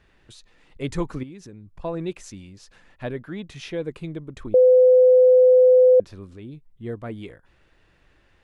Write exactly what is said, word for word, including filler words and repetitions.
Eteocles and Polynices had agreed to share the kingdom between Italy year by year.